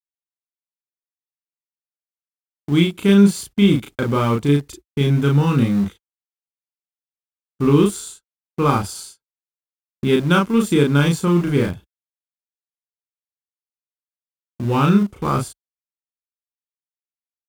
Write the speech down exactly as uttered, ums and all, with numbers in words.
We can speak about it in the morning. Plus, plus. Jedna plus jedna jsou dvě. One plus